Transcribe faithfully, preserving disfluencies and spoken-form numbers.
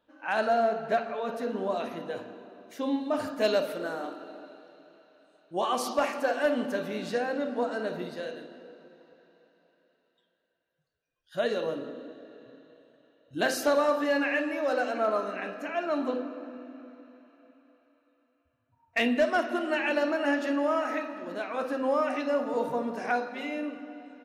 على دعوة واحدة ثم اختلفنا وأصبحت أنت في جانب وأنا في جانب، خيرا، لست راضيا عني ولا أنا راضي عنك. تعال ننظر، عندما كنا على منهج واحد ودعوة واحدة وأخوة متحابين